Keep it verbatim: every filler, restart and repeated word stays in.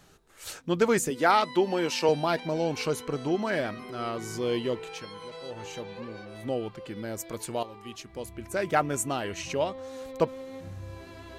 Ну, дивися, я думаю, що Майк Мелоун щось придумає а, з Йокічем для того, щоб, ну, знову-таки не спрацювало двічі поспіль це. Я не знаю, що. Тобто